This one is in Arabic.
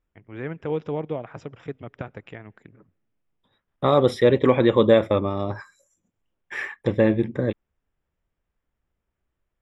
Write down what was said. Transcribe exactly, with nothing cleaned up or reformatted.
يعني وزي ما انت قلت برضو على حسب الخدمة بتاعتك يعني وكده. اه بس يا ريت الواحد ياخد اعفاء، ما انت فاهم انت.